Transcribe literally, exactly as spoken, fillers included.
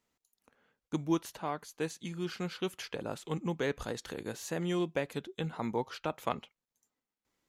Geburtstags des irischen Schriftstellers und Nobelpreisträgers Samuel Beckett in Hamburg stattfand.